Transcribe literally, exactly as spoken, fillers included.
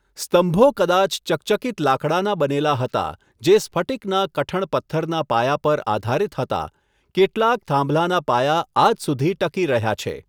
સ્તંભો કદાચ ચકચકિત લાકડાના બનેલા હતા, જે સ્ફટિકના કઠણ પથ્થરના પાયા પર આધારિત હતા, કેટલાક થાંભલાના પાયા આજ સુધી ટકી રહ્યા છે.